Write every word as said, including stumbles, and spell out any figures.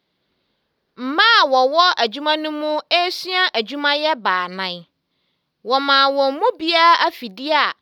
Mmaa a wɔwɔ adwuma no mu resua adwumayɛ baanan. Wɔmaa wɔn mu biara afidie a